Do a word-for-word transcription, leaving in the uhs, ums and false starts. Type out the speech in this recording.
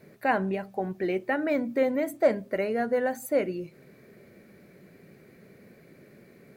cambia completamente en esta entrega de la serie.